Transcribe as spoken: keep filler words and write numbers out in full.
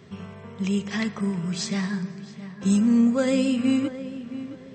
离开故乡，因为雨